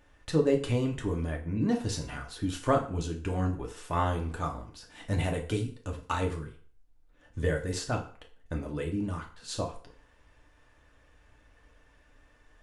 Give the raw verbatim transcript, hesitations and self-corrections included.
till they came to a magnificent house whose front was adorned with fine columns and had a gate of ivory. There they stopped, and the lady knocked softly.